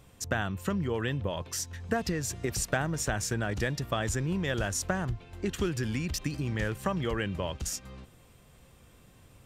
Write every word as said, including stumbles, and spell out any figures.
spam from your inbox. That is, if Spam Assassin identifies an email as spam, it will delete the email from your inbox.